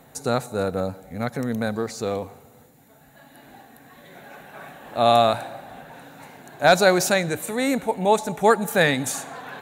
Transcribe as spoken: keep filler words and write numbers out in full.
stuff that uh, you're not going to remember, so. Uh, as I was saying, the three impo- most important things